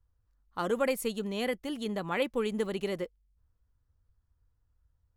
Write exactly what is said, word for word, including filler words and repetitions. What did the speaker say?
அறுவடை செய்யும் நேரத்தில் இந்த மழை பொழிந்து வருகிறது.